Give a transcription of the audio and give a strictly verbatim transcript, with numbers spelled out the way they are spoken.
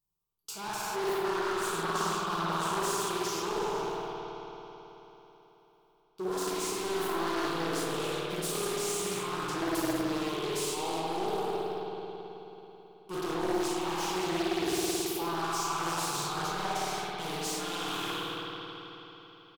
Taxpayer workers money on the worst case rule. The worst case scenario for any is that consumers contracts that made a small rule, but the rule is actually made is far outside of this contract, and it's not.